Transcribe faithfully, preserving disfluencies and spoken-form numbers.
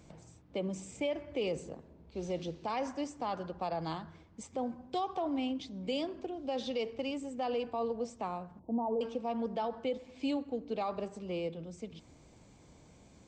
temos certeza que os editais do Estado do Paraná estão totalmente dentro das diretrizes da Lei Paulo Gustavo, uma lei que vai mudar o perfil cultural brasileiro no sentido